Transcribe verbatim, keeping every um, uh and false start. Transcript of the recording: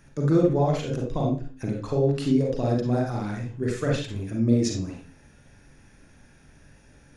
A good wash at the pump and a cold key applied to my eye refreshed me amazingly.